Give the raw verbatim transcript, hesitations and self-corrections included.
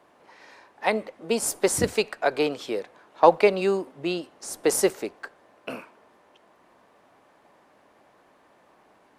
And be specific again here. How can you be specific?